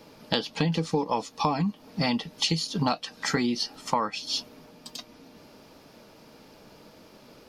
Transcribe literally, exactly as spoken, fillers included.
is plentiful of pine and chestnut trees forests.